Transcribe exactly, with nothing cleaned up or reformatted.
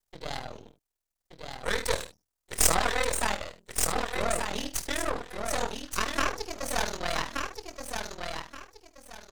today. Today. Very good. Excited. I'm very excited. Excited. I'm very excited. Me too. Good. So me too. I have to get this out of the way. I have to get this out of the way. I have to get this out of the way.